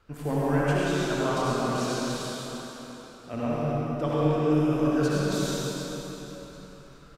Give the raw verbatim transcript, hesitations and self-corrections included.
Four more inches, and lots of nonsense. Another double the distance.